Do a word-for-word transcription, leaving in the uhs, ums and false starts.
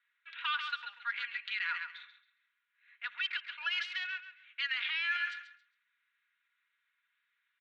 Impossible for him to get out. If we could place him in the hands